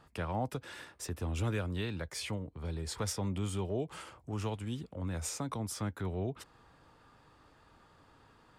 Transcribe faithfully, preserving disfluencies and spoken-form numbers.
quarante. C'était en juin dernier. L'action valait soixante-deux euros. Aujourd'hui, on est à cinquante-cinq euros.